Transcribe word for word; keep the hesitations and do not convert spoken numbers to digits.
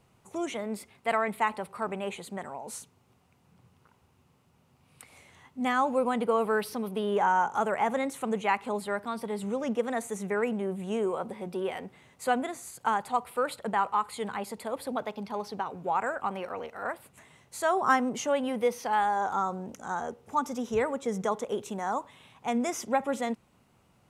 conclusions that are in fact of carbonaceous minerals. Now we're going to go over some of the uh, other evidence from the Jack Hill zircons that has really given us this very new view of the Hadean. So I'm going to uh, talk first about oxygen isotopes and what they can tell us about water on the early Earth. So I'm showing you this uh, um, uh, quantity here, which is delta eighteen O, and this represents